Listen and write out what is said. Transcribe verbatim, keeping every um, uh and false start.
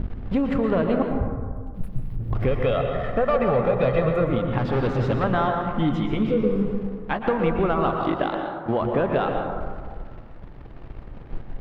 又出了另外哥哥，那到底我哥哥这部作品他说的是什么呢？一起听听安东尼布朗老师的《我哥哥》。